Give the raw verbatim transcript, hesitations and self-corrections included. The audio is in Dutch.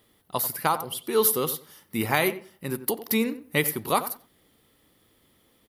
als het gaat om speelsters die hij in de top tien heeft gebracht